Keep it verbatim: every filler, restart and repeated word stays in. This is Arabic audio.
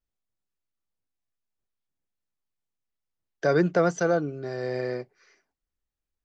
طب انت مثلا